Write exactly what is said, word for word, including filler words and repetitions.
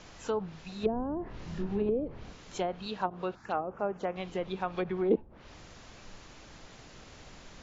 So biar duit jadi hamba kau, kau jangan jadi hamba duit.